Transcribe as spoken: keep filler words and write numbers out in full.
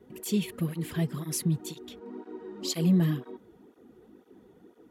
actif pour une fragrance mythique. Shalimar.